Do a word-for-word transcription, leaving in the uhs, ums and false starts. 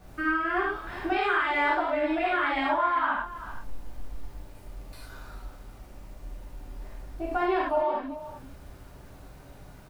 ไม่หายแล้วต่อไปนี้ไม่หายแล้วอ่ะพี่ป้าอย่าโกรธ